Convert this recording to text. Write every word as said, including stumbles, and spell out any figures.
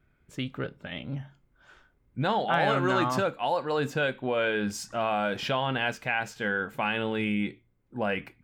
secret thing. No, all it really know. took, all it really took was uh, Sean as Castor finally like